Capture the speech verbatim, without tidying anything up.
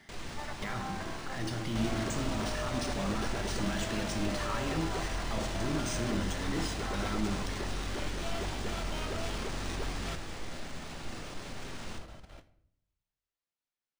Ja, also die Nationalpark Papensträume hat zum Beispiel jetzt in Italien auch wunderschön natürlich. Ähm,